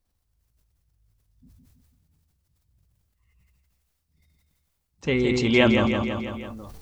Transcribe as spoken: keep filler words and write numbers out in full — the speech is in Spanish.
Sí, chileando.